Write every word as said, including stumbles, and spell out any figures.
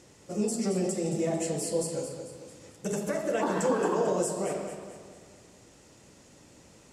I've instrumenting the actual source code. But the fact that I can do it at all is great.